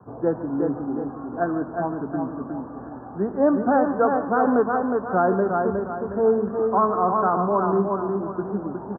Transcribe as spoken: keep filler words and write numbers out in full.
designation and responsibility. The impact of climate, climate, climate change on our more nation specific.